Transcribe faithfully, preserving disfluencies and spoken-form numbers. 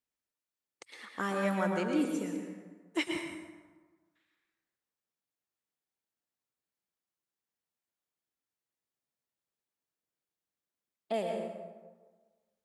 Ai, é uma delícia. É.